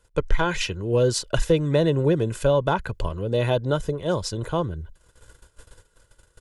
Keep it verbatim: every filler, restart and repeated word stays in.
The passion was a thing men and women fell back upon when they had nothing else in common.